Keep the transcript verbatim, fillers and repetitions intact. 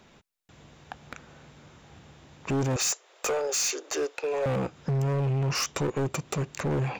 Перестань сидеть на нем, ну что это такое?